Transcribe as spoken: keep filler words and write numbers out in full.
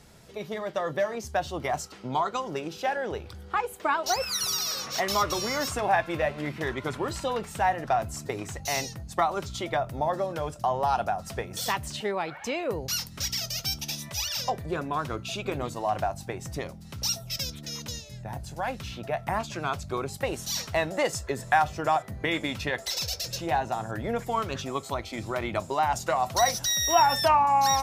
We're here with our very special guest, Margot Lee Shetterly. Hi, Sproutlets. And Margot, we are so happy that you're here because we're so excited about space. And Sproutlets Chica, Margot knows a lot about space. That's true, I do. Oh, yeah, Margot, Chica knows a lot about space, too. That's right, Chica. Astronauts go to space. And this is astronaut Baby Chick. She has on her uniform and she looks like she's ready to blast off, right? Blast off!